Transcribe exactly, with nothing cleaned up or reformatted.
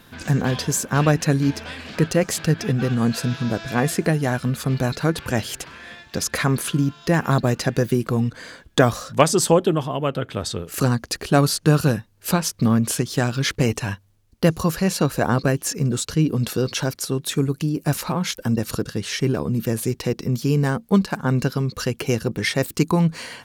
Ein altes Arbeiterlied, getextet in den neunzehnhundertdreißiger Jahren von Bertolt Brecht. Das Kampflied der Arbeiterbewegung. Doch was ist heute noch Arbeiterklasse? Fragt Klaus Dörre, fast neunzig Jahre später. Der Professor für Arbeits-, Industrie- und Wirtschaftssoziologie erforscht an der Friedrich-Schiller-Universität in Jena unter anderem prekäre Beschäftigung,